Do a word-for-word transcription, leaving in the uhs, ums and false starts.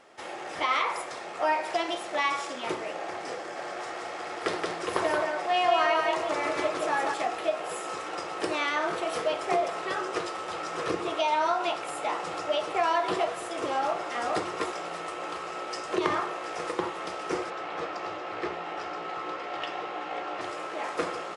fast or it's going to be splashing everywhere. So wait a while before it's artichoke. It's now just wait for it to get all mixed up. Wait for artichokes to go out. Now,